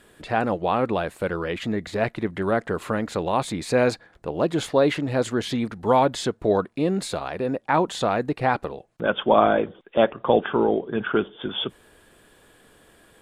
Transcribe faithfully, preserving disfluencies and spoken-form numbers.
Montana Wildlife Federation Executive Director Frank Selassie says the legislation has received broad support inside and outside the Capitol. That's why agricultural interests is